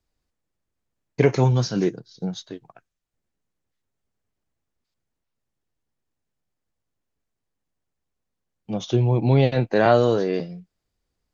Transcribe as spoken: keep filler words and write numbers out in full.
Creo que aún no ha salido, si no estoy mal. No estoy muy, muy enterado de,